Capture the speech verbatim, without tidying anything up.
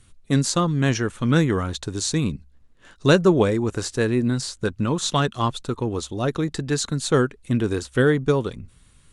in some measure familiarized to the scene, led the way with a steadiness that no slight obstacle was likely to disconcert into this very building.